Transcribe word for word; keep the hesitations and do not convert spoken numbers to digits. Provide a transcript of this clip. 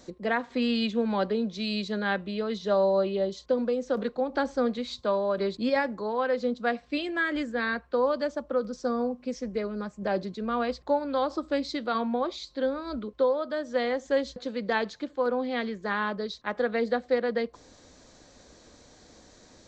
grafismo, moda indígena, biojoias, também sobre contação de histórias. E agora a gente vai finalizar toda essa produção que se deu na cidade de Maués com o nosso festival, mostrando todas essas atividades que foram realizadas através da Feira da